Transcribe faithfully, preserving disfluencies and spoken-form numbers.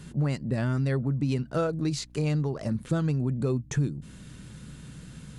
went down, there would be an ugly scandal, and Fleming would go too.